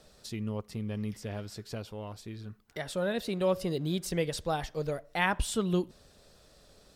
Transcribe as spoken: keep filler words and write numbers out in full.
N F C North team that needs to have a successful offseason. Yeah, so an N F C North team that needs to make a splash, or they're absolute